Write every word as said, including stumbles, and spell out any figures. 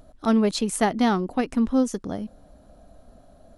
on which he sat down quite composedly.